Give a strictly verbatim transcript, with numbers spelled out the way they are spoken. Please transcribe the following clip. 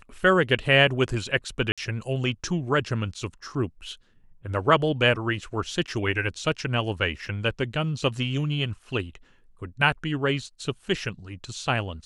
Farragut had with his expedition only two regiments of troops, and the rebel batteries were situated at such an elevation that the guns of the Union fleet could not be raised sufficiently to silence